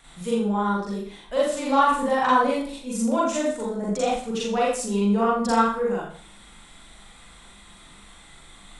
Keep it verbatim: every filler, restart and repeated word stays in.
Then wildly, earthly life without I live is more dreadful than the death which awaits me in yon dark river.